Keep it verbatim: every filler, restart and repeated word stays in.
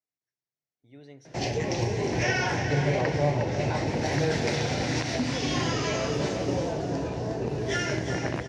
using